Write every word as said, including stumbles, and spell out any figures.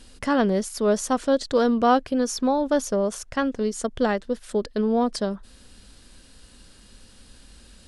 Colonists were suffered to embark in a small vessel scantily supplied with food and water.